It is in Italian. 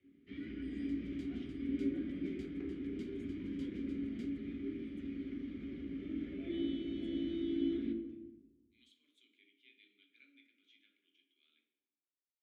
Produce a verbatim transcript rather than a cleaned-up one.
Uno sforzo che richiede una grande capacità progettuale.